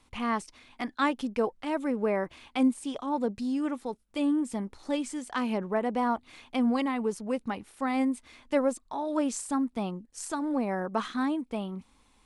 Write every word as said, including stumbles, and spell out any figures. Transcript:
past, and I could go everywhere and see all the beautiful things and places I had read about. And when I was with my friends, there was always something, somewhere behind things.